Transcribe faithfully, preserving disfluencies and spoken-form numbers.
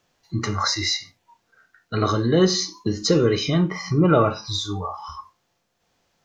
n tbexsisin. Lɣella-s d taberkant tmel ɣer tzewwaɣt.